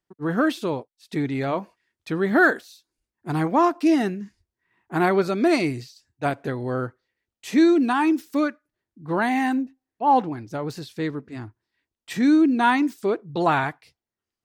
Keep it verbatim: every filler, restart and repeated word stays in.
rehearsal studio to rehearse. And I walk in, and I was amazed that there were two nine-foot grand Baldwins. That was his favorite piano. Two nine-foot black